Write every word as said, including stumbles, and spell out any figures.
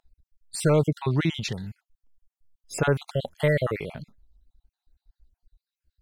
cervical region, cervical area.